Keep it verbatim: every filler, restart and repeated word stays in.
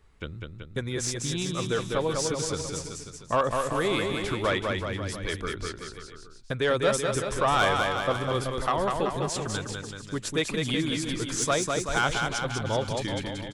in the esteem of their fellow citizens, are afraid to write in newspapers, and they are thus deprived of the most powerful instrument which they can use to excite the passions of the multitude